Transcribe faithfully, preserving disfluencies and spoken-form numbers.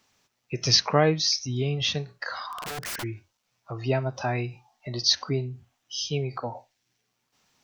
It describes the ancient country of Yamatai and its queen, Himiko.